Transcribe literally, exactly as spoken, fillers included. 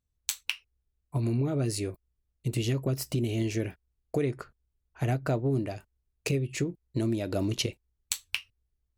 Omu mwabazyo nitwijja kuba tutiineho enjura kureka hariho akabunda k'ebicu n'omuyaga mukye.